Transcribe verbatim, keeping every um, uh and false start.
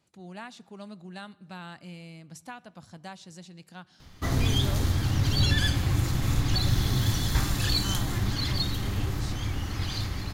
פעולה שכולו מגולם בסטארט-אפ החדש הזה שנקרא